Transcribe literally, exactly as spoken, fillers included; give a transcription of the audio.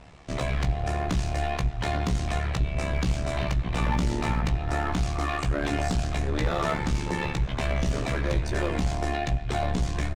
Friends, here we are. Show for day two.